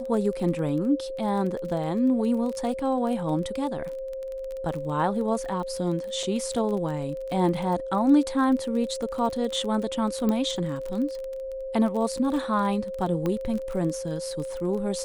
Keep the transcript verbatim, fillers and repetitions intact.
where you can drink, and then we will take our way home together." But while he was absent, she stole away and had only time to reach the cottage when the transformation happened, and it was not a hind but a weeping princess who threw herself